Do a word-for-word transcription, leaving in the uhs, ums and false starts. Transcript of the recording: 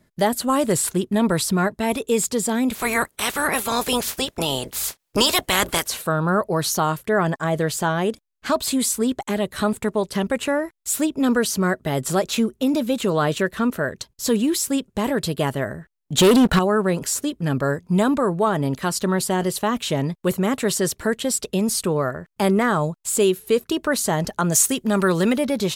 That's why the Sleep Number Smart Bed is designed for your ever-evolving sleep needs. Need a bed that's firmer or softer on either side? Helps you sleep at a comfortable temperature? Sleep Number Smart Beds let you individualize your comfort, so you sleep better together. J D Power ranks Sleep Number number one in customer satisfaction with mattresses purchased in-store. And now, save fifty percent on the Sleep Number Limited Edition